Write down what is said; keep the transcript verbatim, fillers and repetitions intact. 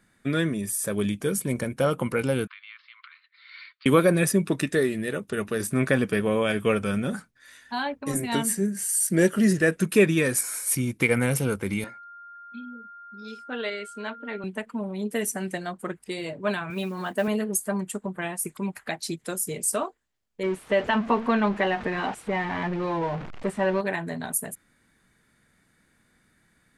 Uno de mis abuelitos le encantaba comprar la lotería. Llegó a ganarse un poquito de dinero, pero pues nunca le pegó al gordo, ¿no? Ay, qué emoción. Entonces, me da curiosidad, ¿tú qué harías si te ganaras la lotería? Y- Híjole, es una pregunta como muy interesante, ¿no? Porque, bueno, a mi mamá también le gusta mucho comprar así como que cachitos y eso. Este, tampoco nunca la ha pegado hacia algo, pues algo grande, ¿no? O sea,